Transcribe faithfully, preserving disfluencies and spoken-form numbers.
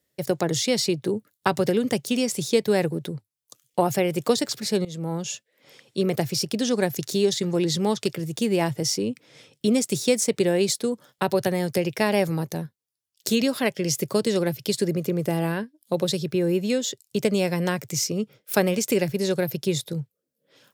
η αυτοπαρουσίασή του αποτελούν τα κύρια στοιχεία του έργου του. Ο αφαιρετικός εξπρεσιονισμός, η μεταφυσική του ζωγραφική, ο συμβολισμός και η κριτική διάθεση είναι στοιχεία της επιρροής του από τα νεωτερικά ρεύματα. Κύριο χαρακτηριστικό της ζωγραφικής του Δημήτρη Μηταρά, όπως έχει πει ο ίδιος, ήταν η αγανάκτηση, φανερή στη γραφή της ζωγραφικής του.